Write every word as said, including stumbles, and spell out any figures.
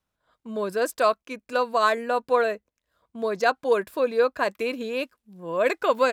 म्हजो स्टॉक कितलो वाडलो पळय. म्हज्या पोर्टफोलिओखातीर ही एक व्हड खबर.